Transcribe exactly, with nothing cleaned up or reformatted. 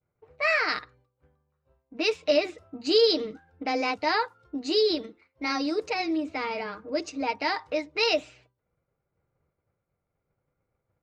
Ta. This is Jim, the letter Jim. Now you tell me, Saira, which letter is this?